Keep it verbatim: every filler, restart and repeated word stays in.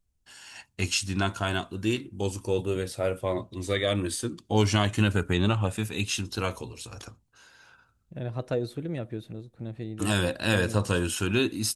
Ekşidiğinden kaynaklı değil, bozuk olduğu vesaire falan aklınıza gelmesin. Orijinal künefe peyniri hafif ekşimtırak olur zaten. Yani Hatay usulü mü yapıyorsunuz künefeyi de Evet, evet, olması? Hatay usulü.